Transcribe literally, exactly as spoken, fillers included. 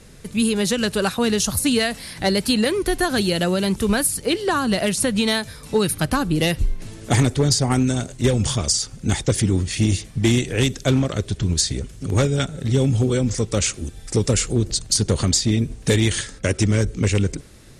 به مجلة الأحوال الشخصية التي لن تتغير ولن تمس إلا على أجسادنا وفق تعبيره. احنا التوانسة عنا يوم خاص نحتفل فيه بعيد المرأة التونسية، وهذا اليوم هو يوم ثلاثة عشر أوت ثلاثة عشر أوت ستة وخمسين تاريخ اعتماد مجلة